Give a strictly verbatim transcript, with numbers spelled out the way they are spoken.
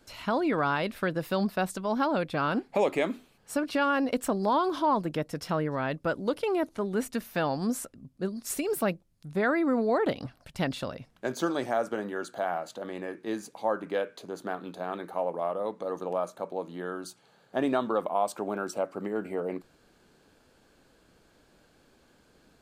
Telluride for the film festival. Hello, John. Hello, Kim. So, John, it's a long haul to get to Telluride, but looking at the list of films, it seems like very rewarding, potentially. And certainly has been in years past. I mean, it is hard to get to this mountain town in Colorado, but over the last couple of years, any number of Oscar winners have premiered here. And